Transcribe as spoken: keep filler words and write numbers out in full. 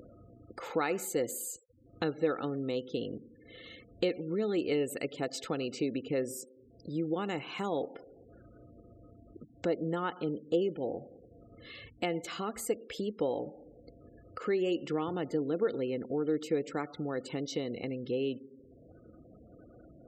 crisis of their own making. It really is a catch twenty-two because you want to help, but not enable. And toxic people create drama deliberately in order to attract more attention and engage.